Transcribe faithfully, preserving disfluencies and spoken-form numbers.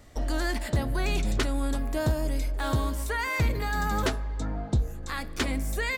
Good that we doing them dirty. I won't say no. I can't say